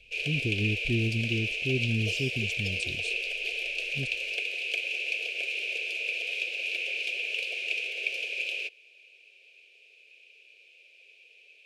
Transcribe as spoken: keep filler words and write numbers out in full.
until he appears under extraordinary circumstances.